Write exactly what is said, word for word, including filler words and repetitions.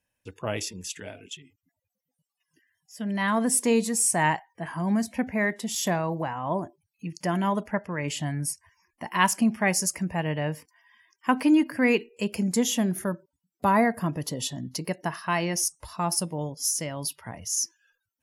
the pricing strategy. So now the stage is set. The home is prepared to show well. You've done all the preparations. The asking price is competitive. How can you create a condition for buyer competition to get the highest possible sales price?